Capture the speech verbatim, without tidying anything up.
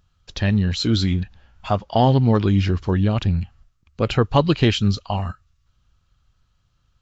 The ten-year Susie have all the more leisure for yachting, but her publications are